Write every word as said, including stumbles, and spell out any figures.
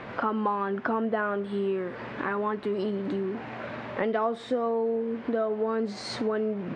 Come on, come down here. I want to eat you. And also the ones when